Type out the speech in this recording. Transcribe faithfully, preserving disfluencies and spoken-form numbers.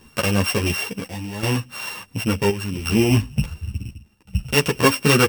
prenosových online. My sme použili Zoom. Je to prostriedok,